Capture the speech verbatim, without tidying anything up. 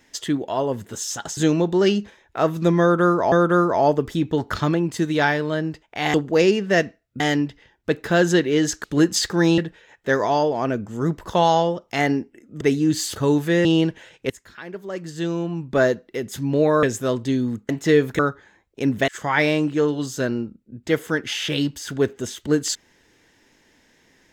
to all of the presumably of the murder, murder, all the people coming to the island, and the way that, and because it is split screened, they're all on a group call, and they use COVID. It's kind of like Zoom, but it's more as they'll do inventive, invent triangles and different shapes with the splits.